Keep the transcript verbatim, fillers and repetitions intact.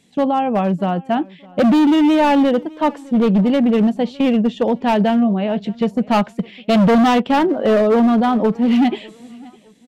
Metrolar var zaten. E, belirli yerlere de taksiyle gidilebilir. Mesela şehir dışı otelden Roma'ya açıkçası taksi. Yani dönerken e, Roma'dan otele